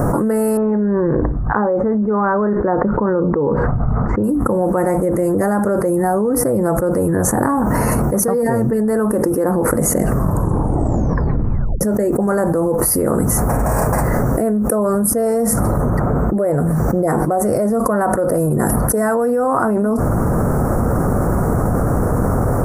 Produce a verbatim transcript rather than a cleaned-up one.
Me, a veces yo hago el plato con los dos, ¿sí? Como para que tenga la proteína dulce y una proteína salada. Eso okay. Ya depende de lo que tú quieras ofrecer. Eso te di como las dos opciones. Entonces, bueno, ya, eso es con la proteína. ¿Qué hago yo? A mí me gusta